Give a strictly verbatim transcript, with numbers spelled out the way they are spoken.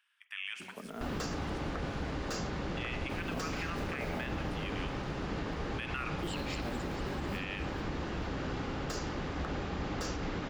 τελείως ε, είχαν βάλει έναν καημένο κύριο με ένα αρκούδι.